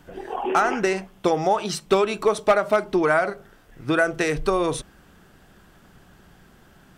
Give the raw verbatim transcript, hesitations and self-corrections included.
Ande tomó históricos para facturar durante estos